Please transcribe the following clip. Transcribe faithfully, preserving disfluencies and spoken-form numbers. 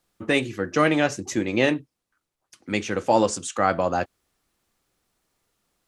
Thank you for joining us and tuning in. Make sure to follow, subscribe, all that.